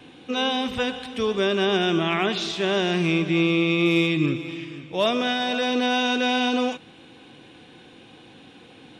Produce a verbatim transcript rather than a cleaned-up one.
فاكتبنا مع الشاهدين. وما لنا لا نؤمن